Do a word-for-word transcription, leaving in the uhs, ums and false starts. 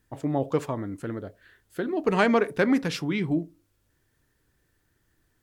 مفهوم موقفها من الفيلم ده. فيلم اوبنهايمر تم تشويهه